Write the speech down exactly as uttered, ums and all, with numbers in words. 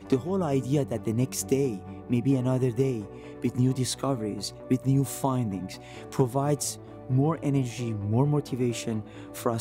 The whole idea that the next day may be another day with new discoveries, with new findings, provides more energy, more motivation for us